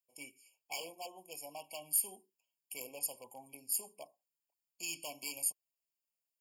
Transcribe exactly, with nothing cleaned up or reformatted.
Hay un álbum que se llama Kansu, que él lo sacó con Lil Supa, y también es